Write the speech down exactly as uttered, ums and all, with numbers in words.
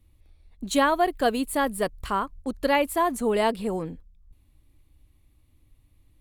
ज्यावर कवीचा जथ्था उतरायचा झोळ्या घेऊन.